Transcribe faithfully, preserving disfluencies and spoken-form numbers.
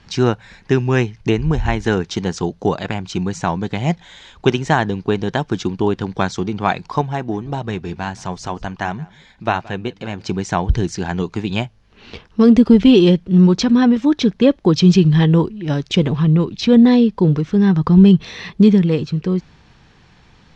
trưa từ mười đến mười hai giờ trên tần số của ép em chín mươi sáu mê ga héc. Quý thính giả đừng quên tương tác với chúng tôi thông qua số điện thoại không hai bốn ba bảy bảy ba sáu sáu tám tám và fanpage ép em chín mươi sáu Thời sự Hà Nội quý vị nhé. Vâng thưa quý vị, một trăm hai mươi phút trực tiếp của chương trình Hà Nội uh, chuyển động Hà Nội trưa nay cùng với Phương An và Quang Minh. Như thường lệ chúng tôi